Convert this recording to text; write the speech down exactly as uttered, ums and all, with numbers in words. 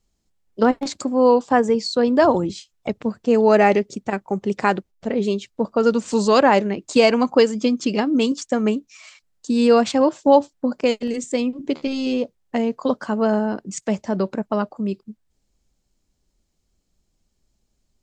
Eu acho que eu vou fazer isso ainda hoje. É porque o horário aqui tá complicado pra gente por causa do fuso horário, né? Que era uma coisa de antigamente também, que eu achava fofo, porque ele sempre eh, colocava despertador pra falar comigo.